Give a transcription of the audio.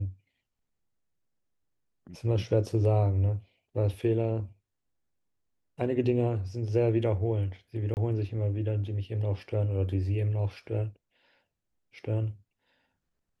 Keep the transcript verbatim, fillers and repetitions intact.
Ist immer schwer zu sagen, ne? Weil Fehler, einige Dinge sind sehr wiederholend. Sie wiederholen sich immer wieder, die mich eben auch stören oder die Sie eben auch stören. stören.